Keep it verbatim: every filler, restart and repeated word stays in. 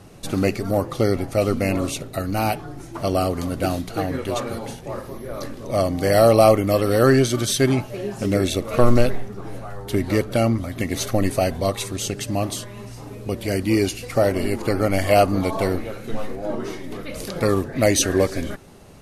To make it more clear that feather banners are not allowed in the downtown districts. Um, they are allowed in other areas of the city, and there's a permit to get them. I think it's twenty-five bucks for six months. But the idea is to try to, if they're going to have them, that they're they're nicer looking.